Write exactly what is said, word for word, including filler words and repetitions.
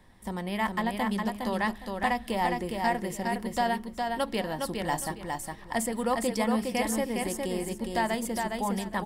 De esta manera, a la también doctora, para que al dejar de ser diputada, no pierda su plaza. Aseguró que ya no ejerce desde que es diputada y se supone tampoco